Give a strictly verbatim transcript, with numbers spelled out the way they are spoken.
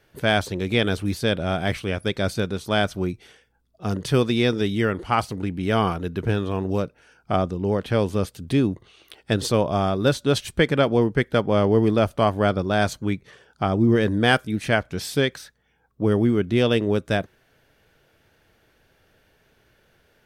fasting. Again, as we said, uh, actually, I think I said this last week, until the end of the year and possibly beyond. It depends on what uh, the Lord tells us to do. And so uh, let's let's pick it up where we picked up uh, where we left off rather last week. Uh, we were in Matthew chapter six, where we were dealing with that